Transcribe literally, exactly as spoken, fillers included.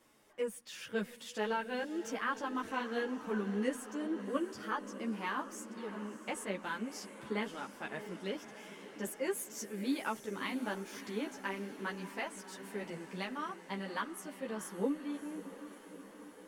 Ist Schriftstellerin, Theatermacherin, Kolumnistin und hat im Herbst ihren Essayband Pleasure veröffentlicht. Das ist, wie auf dem Einband steht, ein Manifest für den Glamour, eine Lanze für das Rumliegen